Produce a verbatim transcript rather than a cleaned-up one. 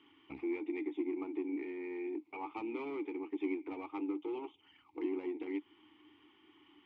La ciudad tiene que seguir manten, eh, trabajando, tenemos que seguir trabajando todos. Hoy el ayuntamiento